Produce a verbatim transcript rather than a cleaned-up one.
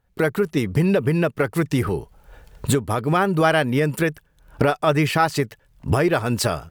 प्रकृति भिन्न भिन्न प्रकृति हो जो भगवानद्वारा नियन्त्रित र अधिशासित भइरहन्छ।